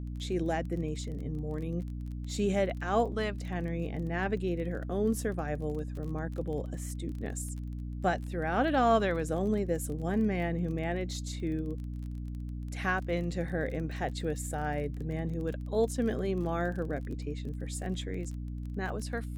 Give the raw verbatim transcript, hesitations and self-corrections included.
She led the nation in mourning. She had outlived Henry and navigated her own survival with remarkable astuteness. But throughout it all, there was only this one man who managed to tap into her impetuous side, the man who would ultimately mar her reputation for centuries, and that was her